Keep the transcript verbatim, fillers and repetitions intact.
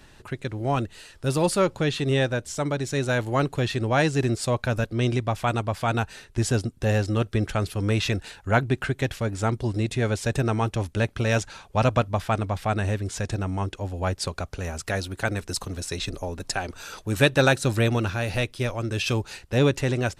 Cricket one. There's also a question here that somebody says, I have one question. Why is it in soccer that mainly Bafana Bafana, this has, there has not been transformation? Rugby cricket, for example, need to have a certain amount of black players. What about Bafana Bafana having certain amount of white soccer players? Guys, we can't have this conversation all the time. We've had the likes of Raymond Hayek here on the show. They were telling us